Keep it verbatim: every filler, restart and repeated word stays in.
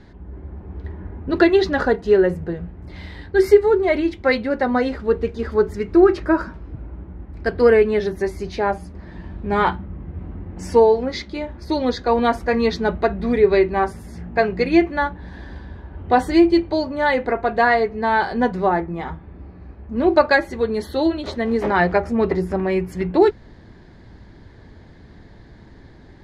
Ну, конечно, хотелось бы. Но сегодня речь пойдет о моих вот таких вот цветочках, которые нежатся сейчас на солнышке. Солнышко у нас, конечно, поддуривает нас конкретно. Посветит полдня и пропадает на, на два дня. Ну, пока сегодня солнечно, не знаю, как смотрятся мои цветочки.